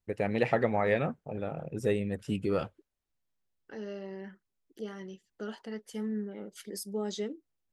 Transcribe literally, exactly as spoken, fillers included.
بتعملي حاجة معينة ولا زي ما تيجي بقى؟ آه يعني بروح تلات أيام في الأسبوع جيم.